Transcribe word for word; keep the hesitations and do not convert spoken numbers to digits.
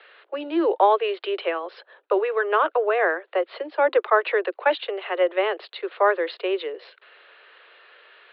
We knew all these details, but we were not aware that since our departure the question had advanced to farther stages.